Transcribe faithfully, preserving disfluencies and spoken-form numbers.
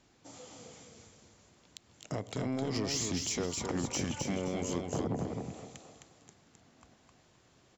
А ты можешь сейчас включить музыку?